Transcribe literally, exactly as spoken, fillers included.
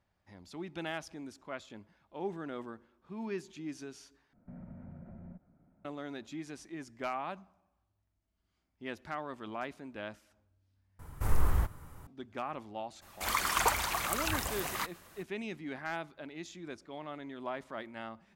him. So we've been asking this question over and over. Who is Jesus? I learned that Jesus is God. He has power over life and death. The God of lost cause. I wonder if, there's, if, if any of you have an issue that's going on in your life right now